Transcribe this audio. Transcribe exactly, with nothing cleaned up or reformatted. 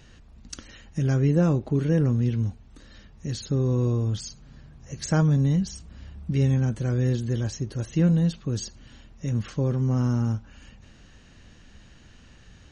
En la vida ocurre lo mismo. Esos exámenes vienen a través de las situaciones, pues en forma